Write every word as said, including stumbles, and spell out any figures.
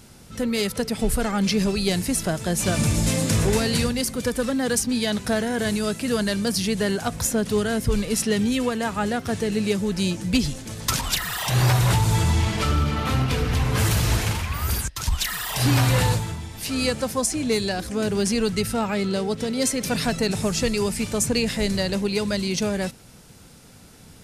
التنمية يفتتح فرعا جهويا في صفاقس. واليونسكو تتبنى رسميا قرارا يؤكد أن المسجد الأقصى تراث إسلامي ولا علاقة لليهود به. في تفاصيل الأخبار، وزير الدفاع الوطني سيد فرحات الحرشاني وفي تصريح له اليوم لجارة